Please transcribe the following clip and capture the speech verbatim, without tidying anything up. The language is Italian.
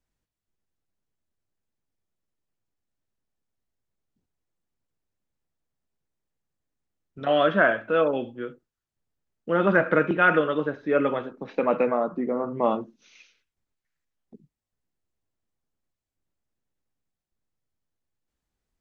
No, certo, è ovvio. Una cosa è praticarlo, una cosa è studiarlo come se fosse matematica, normale.